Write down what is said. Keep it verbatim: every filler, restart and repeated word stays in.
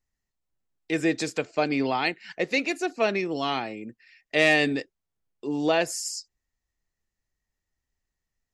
is it just a funny line? I think it's a funny line and less